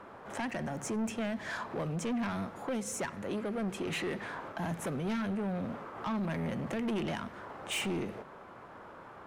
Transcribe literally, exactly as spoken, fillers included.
发展到今天，我们经常会想的一个问题是，呃，怎么样用澳门人的力量去